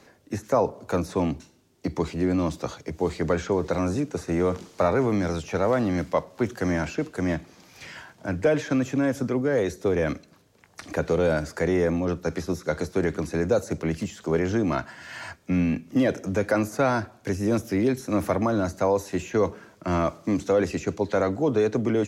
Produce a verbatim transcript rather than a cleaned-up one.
и стал концом эпохи девяностых, эпохи большого транзита с ее прорывами, разочарованиями, попытками, ошибками. Дальше начинается другая история, которая скорее может описываться как история консолидации политического режима. Нет, до конца президентства Ельцина формально оставалось еще, оставались еще полтора года, и это были